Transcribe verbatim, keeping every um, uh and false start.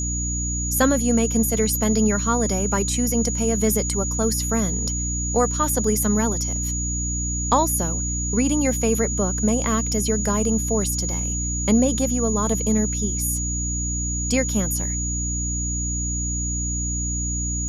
Some of you may consider spending your holiday by choosing to pay a visit to a close friend, or possibly some relative. Also, reading your favorite book may act as your guiding force today and may give you a lot of inner peace. Dear Cancer,